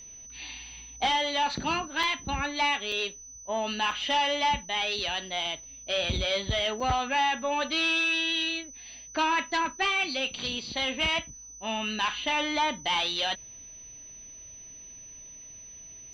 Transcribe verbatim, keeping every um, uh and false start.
Et lorsqu'on grimpe on l'arrive, on marche la baïonnette et les éwouves bondissent. Quand enfin les cris se jettent, on marche la baïonnette.